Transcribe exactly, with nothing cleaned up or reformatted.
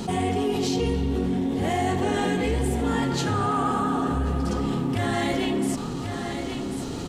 Heaven is my child, guiding, guiding.